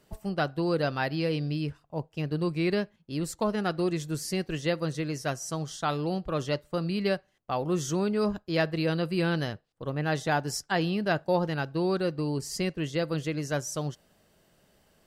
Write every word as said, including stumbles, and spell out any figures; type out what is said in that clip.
A fundadora Maria Emir Oquendo Nogueira e os coordenadores do Centro de Evangelização Shalom Projeto Família, Paulo Júnior e Adriana Viana. Foram homenageados ainda a coordenadora do Centro de Evangelização